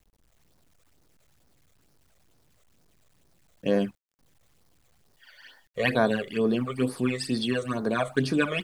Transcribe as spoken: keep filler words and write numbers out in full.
É, é, cara, eu lembro que eu fui esses dias na gráfica. Antigamente